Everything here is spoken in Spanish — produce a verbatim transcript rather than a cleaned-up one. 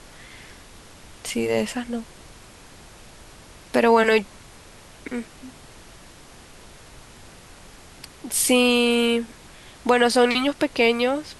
Sí, de esas no. Pero bueno, mm, sí. Bueno, son niños pequeños,